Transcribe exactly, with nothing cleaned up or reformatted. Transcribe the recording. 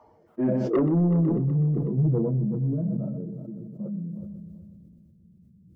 It's the one